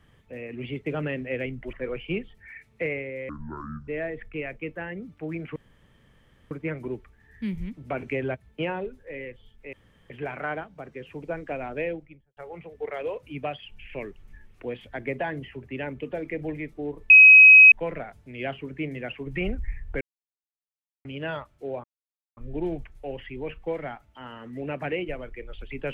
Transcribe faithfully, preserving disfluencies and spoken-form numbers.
eh, logísticament era impossible així. Eh, la idea és que aquest any puguin sortir en grup, uh-huh. perquè la senyal és, és, és la rara, perquè surten cada deu a quinze segons un corredor i vas sol. Pues aquest any sortiran tot el que vulgui cor córrer, anirà sortint, anirà sortint, però caminar o en grup o si vols córrer amb una parella perquè necessites